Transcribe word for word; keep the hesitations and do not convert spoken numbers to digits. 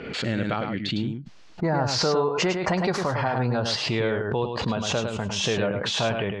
and about your team? Yeah, so Jake, thank you for having us here. Both myself and Sid are excited